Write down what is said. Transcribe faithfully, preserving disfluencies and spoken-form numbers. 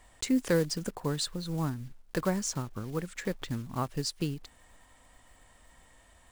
Two-thirds of the course was won. The grasshopper would have tripped him off his feet.